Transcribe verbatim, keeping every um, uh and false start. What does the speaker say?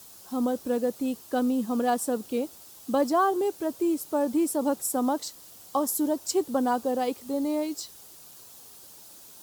हमर प्रगतिक कमी हमरा सभकेँ बजारमे प्रतिस्पर्धी सभक समक्ष असुरक्षित बना कऽ राखि देने अछि।